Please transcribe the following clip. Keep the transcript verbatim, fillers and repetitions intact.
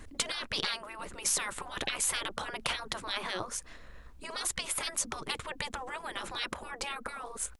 Do not be angry with me, sir, for what I said upon account of my house. You must be sensible it would be the ruin of my poor dear girls.